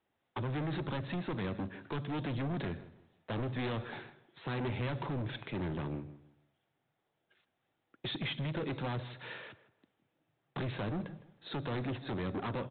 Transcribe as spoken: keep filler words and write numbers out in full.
Aber wir müssen präziser werden. Gott wurde Jude, damit wir seine Herkunft kennenlernen. Es ist wieder etwas brisant, so deutlich zu werden, aber